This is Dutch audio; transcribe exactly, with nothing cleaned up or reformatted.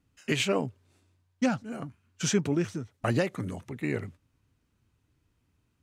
Is zo. Ja, ja, zo simpel ligt het. Maar jij kunt nog parkeren.